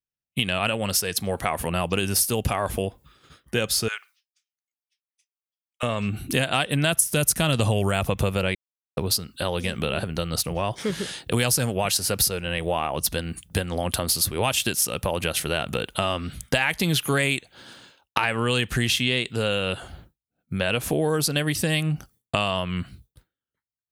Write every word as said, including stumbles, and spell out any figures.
you know, I don't want to say it's more powerful now, but it is still powerful. The episode. Um, yeah, I, and that's that's kind of the whole wrap up of it. I that wasn't elegant, but I haven't done this in a while. And we also haven't watched this episode in a while. It's been been a long time since we watched it, so I apologize for that. But um, the acting is great. I really appreciate the metaphors and everything. Um,